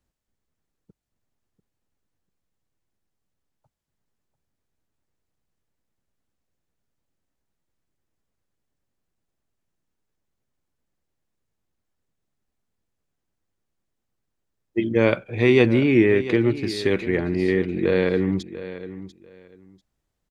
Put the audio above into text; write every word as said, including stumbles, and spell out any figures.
هي هي دي كلمة السر، يعني ال المس